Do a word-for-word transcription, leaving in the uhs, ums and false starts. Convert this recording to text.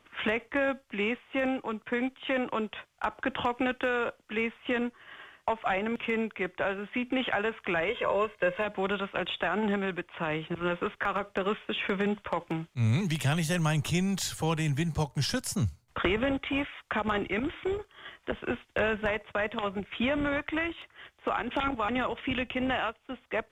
Flecke, Bläschen und Pünktchen und abgetrocknete Bläschen auf einem Kind gibt. Also es sieht nicht alles gleich aus, deshalb wurde das als Sternenhimmel bezeichnet. Und das ist charakteristisch für Windpocken. Mhm. Wie kann ich denn mein Kind vor den Windpocken schützen? Präventiv kann man impfen. Das ist äh, seit zweitausendvier möglich. Zu Anfang waren ja auch viele Kinderärzte skeptisch.